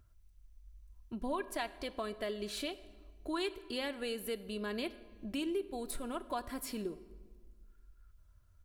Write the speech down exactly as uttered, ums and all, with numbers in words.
ভোর চারটে পঁয়তাল্লিশে কুয়েত এয়ারওয়েজের বিমানের দিল্লি পৌঁছনোর কথা ছিল।